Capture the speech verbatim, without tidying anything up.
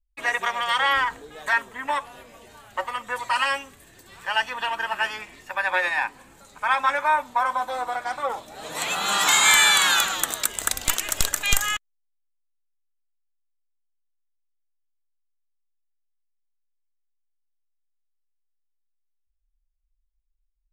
Dari Pramodara dan Brimob Batulan Brimob Tanang, sekali lagi ucapkan terima kasih sebanyak-banyaknya. Assalamualaikum warahmatullahi wabarakatuh.